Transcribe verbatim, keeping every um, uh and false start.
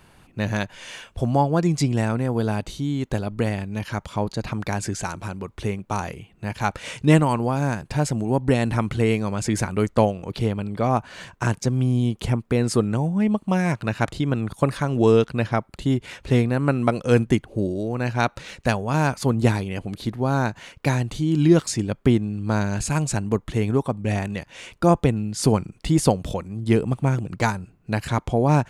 นะฮะผมมองว่าจริงๆแล้วเนี่ยเวลาที่แต่ละแบรนด์นะครับเขาจะทำการสื่อสารผ่านบทเพลงไปนะครับแน่นอนว่าถ้าสมมุติว่าแบรนด์ทำเพลงออกมาสื่อสารโดยตรงโอเคมันก็อาจจะมีแคมเปญส่วนน้อยมากๆนะครับที่มันค่อนข้างเวิร์กนะครับที่เพลงนั้นมันบังเอิญติดหูนะครับแต่ว่าส่วนใหญ่เนี่ยผมคิดว่าการที่เลือกศิลปินมาสร้างสรรค์บทเพลงร่วมกับแบรนด์เนี่ยก็เป็นส่วนที่ส่งผลเยอะมากๆเหมือนกันนะครับเพราะว่า